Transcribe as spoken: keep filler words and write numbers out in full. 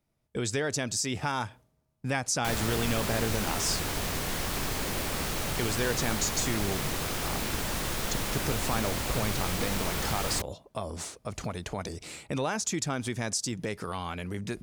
It was their attempt to see, ha, that side's really no better than us. It was their attempt to, um, to, to put a final point on the England codicil of, of twenty twenty. And the last two times we've had Steve Baker on, and we've d-